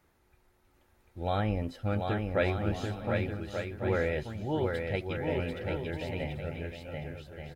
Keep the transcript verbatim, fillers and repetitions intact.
Lions hunt their prey with their prey, whereas wolves take advantage of their stand.